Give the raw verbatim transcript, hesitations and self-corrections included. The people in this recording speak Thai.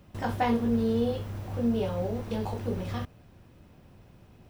กับแฟนคนนี้คุณเหมียวยังคบอยู่ไหมคะ